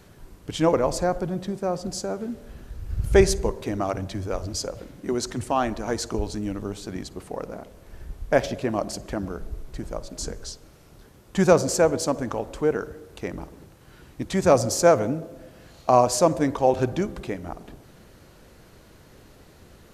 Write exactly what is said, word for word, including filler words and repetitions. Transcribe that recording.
But you know what else happened in two thousand seven? Facebook came out in two thousand seven. It was confined to high schools and universities before that. It actually came out in September two thousand six. two thousand seven, something called Twitter came out. In two thousand seven, uh, something called Hadoop came out.